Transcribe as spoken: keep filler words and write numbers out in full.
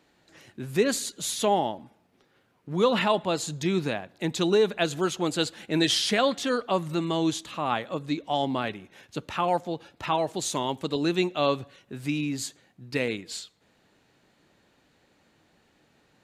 This psalm will help us do that and to live, as verse one says, in the shelter of the Most High, of the Almighty. It's a powerful, powerful psalm for the living of these days.